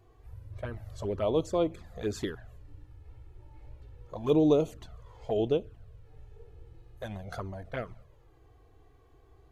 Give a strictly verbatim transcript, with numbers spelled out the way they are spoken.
Okay, so what that looks like is here. A little lift, hold it, and then come back down.